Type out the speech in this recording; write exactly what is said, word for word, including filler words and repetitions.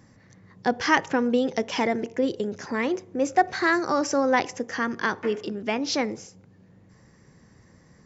Apart from being academically inclined, Mister Pang also likes to come up with inventions.